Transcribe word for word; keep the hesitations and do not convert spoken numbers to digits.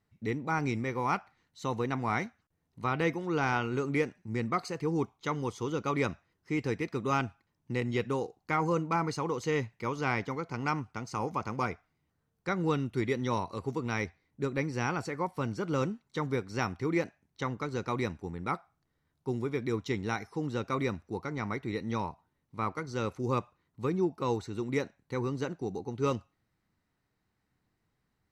đến ba nghìn mê ga oát so với năm ngoái. Và đây cũng là lượng điện miền Bắc sẽ thiếu hụt trong một số giờ cao điểm khi thời tiết cực đoan, nền nhiệt độ cao hơn ba mươi sáu độ C kéo dài trong các tháng năm, tháng sáu và tháng bảy. Các nguồn thủy điện nhỏ ở khu vực này được đánh giá là sẽ góp phần rất lớn trong việc giảm thiếu điện trong các giờ cao điểm của miền Bắc. Cùng với việc điều chỉnh lại khung giờ cao điểm của các nhà máy thủy điện nhỏ vào các giờ phù hợp với nhu cầu sử dụng điện theo hướng dẫn của Bộ Công Thương.